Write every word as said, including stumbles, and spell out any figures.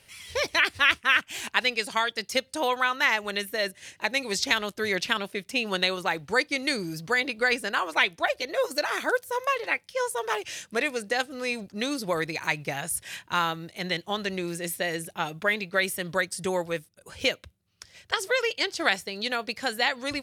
I think it's hard to tiptoe around that when it says, I think it was Channel three or Channel fifteen when they was like, breaking news, Brandy Grayson. I was like, breaking news? Did I hurt somebody? Did I kill somebody? But it was definitely newsworthy, I guess. Um, and then on the news, it says, uh, Brandy Grayson breaks door with hip. That's really interesting, you know, because that really